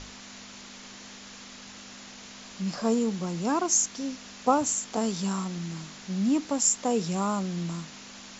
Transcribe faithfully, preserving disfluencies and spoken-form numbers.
Михаил Боярский. Постоянно, непостоянно.